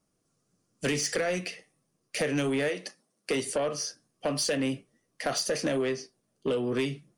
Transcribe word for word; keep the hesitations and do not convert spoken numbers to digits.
Frithgraig, Cernywiaid, Geuffordd, Pontsenni, Castell Newydd, Lowri,